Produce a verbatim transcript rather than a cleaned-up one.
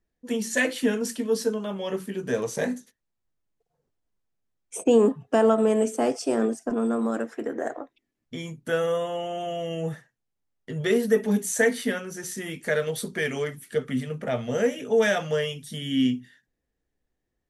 Tem sete anos que você não namora o filho dela, certo? Sim, pelo menos sete anos que eu não namoro o filho dela. Então, desde depois de sete anos esse cara não superou e fica pedindo pra mãe, ou é a mãe que